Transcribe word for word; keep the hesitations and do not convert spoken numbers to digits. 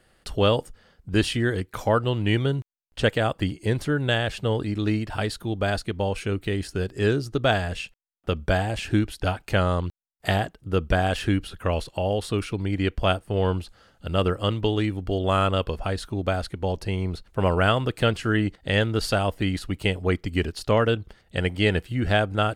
twelfth this year at Cardinal Newman. Check out the International Elite High School Basketball Showcase that is the Bash, the bash hoops dot com, at the Bash Hoops across all social media platforms. Another unbelievable lineup of high school basketball teams from around the country and the Southeast. We can't wait to get it started. And again, if you have not